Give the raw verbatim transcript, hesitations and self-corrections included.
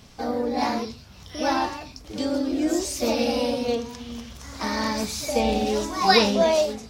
Oh, Lord, what do you say? I say, wait. wait.